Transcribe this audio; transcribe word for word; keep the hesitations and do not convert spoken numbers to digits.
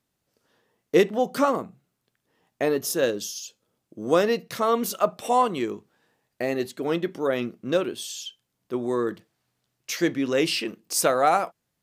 It will come. And it says, when it comes upon you, and it's going to bring, notice the word tribulation, tzara,